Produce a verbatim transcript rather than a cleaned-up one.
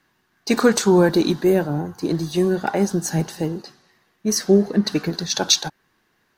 Die Kultur der Iberer, die in die Jüngere Eisenzeit fällt, wies hoch entwickelte Stadtstaaten.